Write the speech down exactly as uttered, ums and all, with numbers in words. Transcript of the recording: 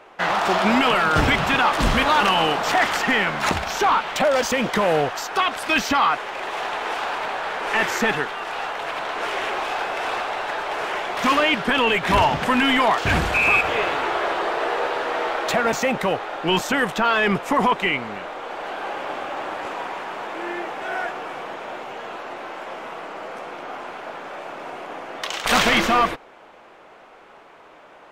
Miller picked it up. Milano checks him. Shot. Tarasenko stops the shot. At center. Delayed penalty call for New York. Tarasenko will serve time for hooking. The face-off.